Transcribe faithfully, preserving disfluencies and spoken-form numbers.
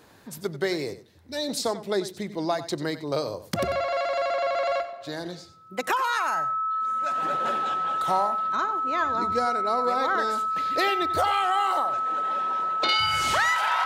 It's the bed. Name some place people like to make love. Janice? The car. Car? Oh, yeah. Well, you got it. All right now. In the car!